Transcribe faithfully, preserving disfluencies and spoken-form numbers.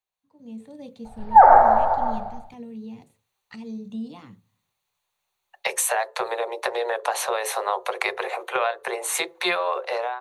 con eso de que solo comía quinientas calorías al día. Exacto, mira, a mí también me pasó eso, ¿no? Porque, por ejemplo, al principio era